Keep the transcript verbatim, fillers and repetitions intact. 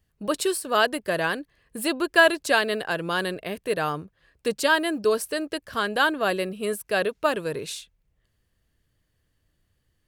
بہٕ چھُس وعدٕ کران زِ بہٕ کرٕ چانٮ۪ن ارمانن احترام تہٕ چانٮ۪ن دوستن تہٕ خاندان والٮ۪ن ہٕنٛز کرٕ پرورش۔